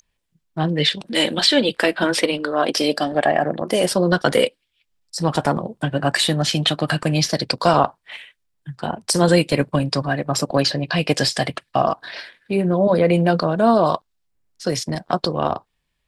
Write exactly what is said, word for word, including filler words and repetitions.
なんでしょうね。まあ、週にいっかいカウンセリングがいちじかんぐらいあるので、その中で、その方のなんか学習の進捗を確認したりとか、なんかつまずいてるポイントがあればそこを一緒に解決したりとか、いうのをやりながら、そうですね。あとは、